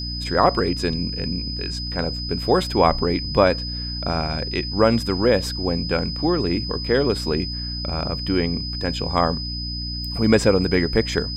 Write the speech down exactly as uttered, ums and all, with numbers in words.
industry operates and, and has kind of been forced to operate, but uh, it runs the risk when done poorly or carelessly uh, of doing potential harm. We miss out on the bigger picture.